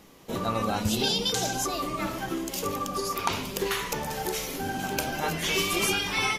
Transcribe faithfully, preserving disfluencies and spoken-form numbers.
Tambah wangi. Ini ini jadi saya.